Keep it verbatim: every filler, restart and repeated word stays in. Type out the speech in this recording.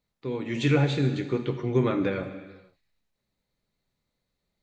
또 유지를 하시는지 그것도 궁금한데요.